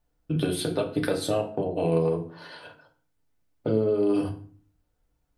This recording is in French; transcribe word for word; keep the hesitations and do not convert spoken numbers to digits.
de cette application pour, euh, euh,